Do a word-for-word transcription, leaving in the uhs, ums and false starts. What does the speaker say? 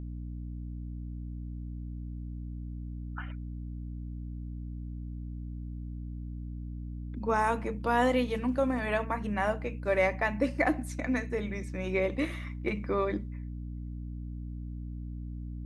Guau, qué padre. Yo nunca me hubiera imaginado que Corea cante canciones de Luis Miguel. Qué cool.